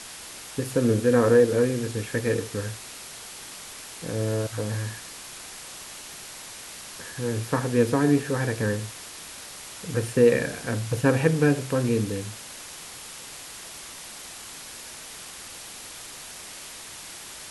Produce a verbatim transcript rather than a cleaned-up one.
لسه منزلها قريب قوي بس مش فاكر اسمها. آه آه، صاحبي يا صاحبي في واحدة كمان. بس آه، بس أنا بحب بهاء سلطان جدا.